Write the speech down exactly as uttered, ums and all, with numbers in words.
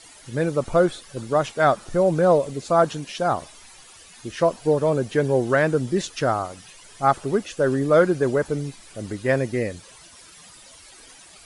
The men of the post had rushed out pell-mell at the sergeant's shout. The shot brought on a general random discharge, after which they reloaded their weapons and began again.